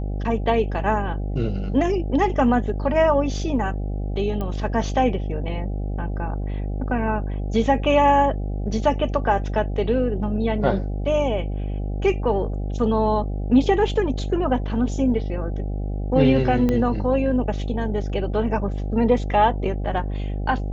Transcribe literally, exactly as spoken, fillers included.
買いたいから、うん、な何かまずこれ美味しいなっていうのを探したいですよね。なんかだから地酒や地酒とか扱ってる飲み屋に行って、はい、結構その店の人に聞くのが楽しいんですよ。こういう感じのこういうのが好きなんですけどどれがおすすめですかって言ったら、あ